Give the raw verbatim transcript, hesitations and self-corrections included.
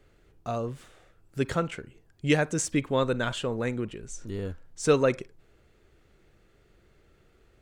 of the country. You have to speak one of the national languages. Yeah. So like